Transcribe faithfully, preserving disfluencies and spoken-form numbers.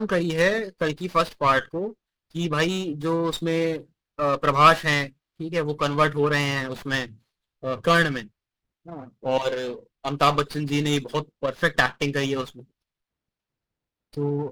करी है कल की फर्स्ट पार्ट को कि भाई जो उसमें अ, प्रभास हैं, ठीक है, वो कन्वर्ट हो रहे हैं उसमें अ, कर्ण में। हाँ, और अमिताभ बच्चन जी ने बहुत परफेक्ट एक्टिंग करी है उसमें। तो